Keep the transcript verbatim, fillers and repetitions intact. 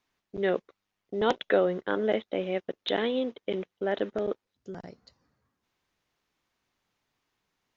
Nope, not going unless they have a giant inflatable slide.